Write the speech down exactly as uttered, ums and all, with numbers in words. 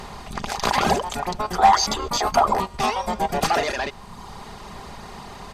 Class teacher.